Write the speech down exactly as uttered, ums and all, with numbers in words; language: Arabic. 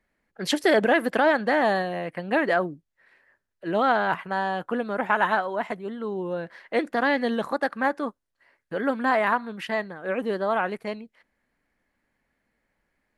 انت شفت برايفت رايان ده؟ كان جامد قوي. اللي هو احنا كل ما يروح على عقل واحد يقول له انت رايان اللي اخواتك ماتوا، يقول لهم لا يا عم مش انا، يقعدوا يدوروا عليه تاني.